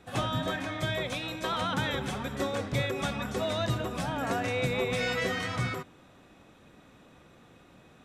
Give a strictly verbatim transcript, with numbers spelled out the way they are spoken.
सावन महीना है भक्तों के मन को लुभाए।